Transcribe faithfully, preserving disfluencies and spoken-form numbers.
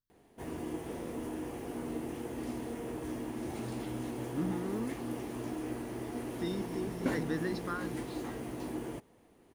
Uhum. Sim, sim, sim. Às vezes eles fazem.